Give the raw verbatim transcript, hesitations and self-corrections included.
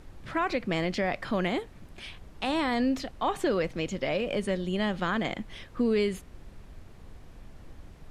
project manager at Kone. And also with me today is Alina Vane, who is